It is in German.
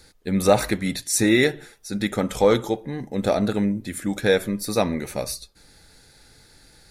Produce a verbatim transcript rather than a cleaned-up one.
Im Sachgebiet C sind die Kontrollgruppen, unter anderem die Flughäfen, zusammengefasst.